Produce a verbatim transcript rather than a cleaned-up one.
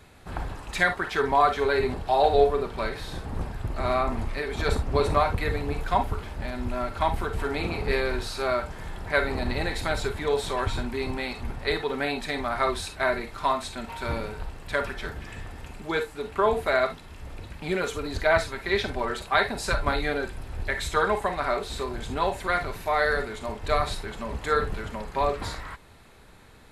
temperature modulating all over the place. Um, it was just was not giving me comfort, and uh, comfort for me is uh, having an inexpensive fuel source and being ma- able to maintain my house at a constant uh, temperature. With the ProFab units with these gasification boilers, I can set my unit external from the house, so there's no threat of fire, there's no dust, there's no dirt, there's no bugs.